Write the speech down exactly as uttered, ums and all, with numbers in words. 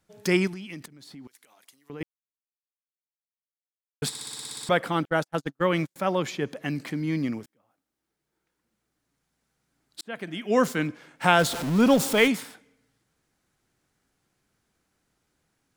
daily intimacy with God. Can you relate? By contrast, has a growing fellowship and communion with God. Second, the orphan has little faith